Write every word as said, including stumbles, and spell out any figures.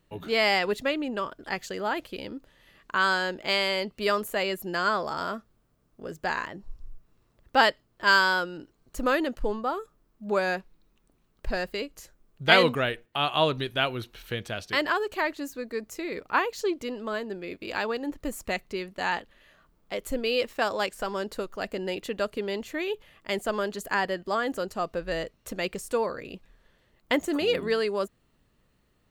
Okay. Yeah, which made me not actually like him. Um, and Beyonce as Nala was bad. But um, Timon and Pumbaa were perfect. They and, were great. I'll admit that was fantastic. And other characters were good too. I actually didn't mind the movie. I went in the perspective that it, to me, it felt like someone took like a nature documentary and someone just added lines on top of it to make a story. And to cool. me, it really was.